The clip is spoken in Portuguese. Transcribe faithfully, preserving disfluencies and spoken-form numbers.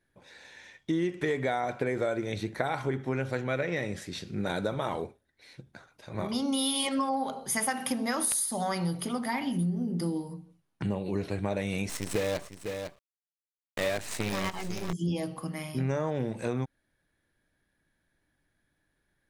E pegar três horinhas de carro e ir por Lençóis Maranhenses. Nada mal. Tá mal. Menino, você sabe que meu sonho, que lugar lindo. Não, o Lençóis Maranhenses é, é, é assim. Paradisíaco, né? Não, eu não